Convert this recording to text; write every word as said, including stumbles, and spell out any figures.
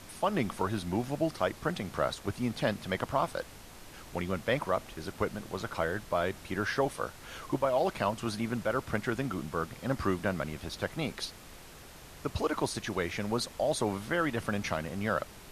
funding for his movable type printing press with the intent to make a profit. When he went bankrupt, his equipment was acquired by Peter Schoeffer, who by all accounts was an even better printer than Gutenberg and improved on many of his techniques. The political situation was also very different in China and Europe.